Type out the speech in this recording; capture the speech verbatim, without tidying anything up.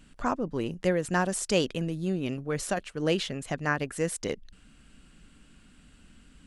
Probably there is not a state in the Union where such relations have not existed.